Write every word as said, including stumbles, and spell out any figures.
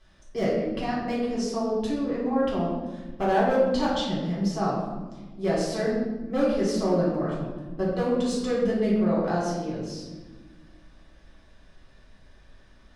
Yeah, you can't make his soul too immortal, but I wouldn't touch him himself. Yes, sir, make his soul immortal, but don't disturb the Negro as he is.